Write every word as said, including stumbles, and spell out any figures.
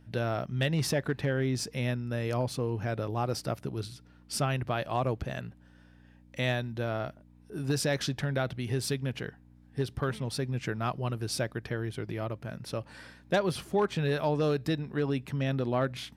uh, many secretaries, and they also had a lot of stuff that was signed by AutoPen. And uh, this actually turned out to be his signature, his personal signature, not one of his secretaries or the AutoPen. So that was fortunate, although it didn't really command a large